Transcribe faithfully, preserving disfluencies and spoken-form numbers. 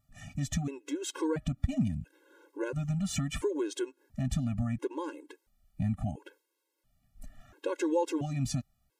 is to induce correct opinion rather than to search for wisdom and to liberate the mind." End quote. Doctor Walter Williams said,